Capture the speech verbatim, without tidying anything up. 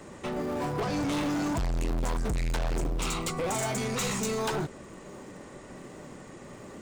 Why you move? Why you makes me wanna?